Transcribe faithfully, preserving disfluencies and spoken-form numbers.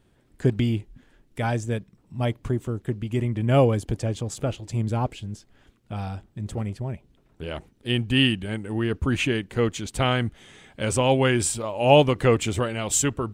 could be guys that Mike Priefer could be getting to know as potential special teams options uh, in twenty twenty. Yeah, indeed. And we appreciate Coach's time. As always, uh, all the coaches right now super